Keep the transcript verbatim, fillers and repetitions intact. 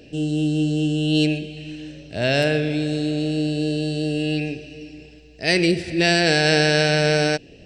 آمين. ألف لام